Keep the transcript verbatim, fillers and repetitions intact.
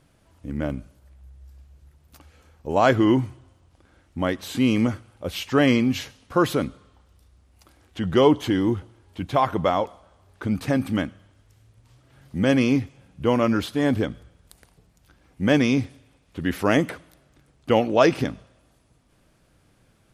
Amen. Elihu might seem a strange person to go to to talk about contentment. Many don't understand him. Many, to be frank, don't like him.